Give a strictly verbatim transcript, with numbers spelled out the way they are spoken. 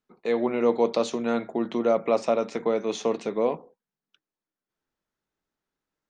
egunerokotasunean kultura plazaratzeko edo sortzeko?